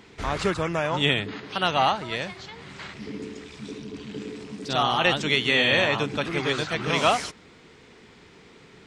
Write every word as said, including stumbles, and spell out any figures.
아, 지어졌나요? 예. 하나가, 예. 자, 자 아래쪽에, 예, 에돈까지 되고 있는 팩토리가.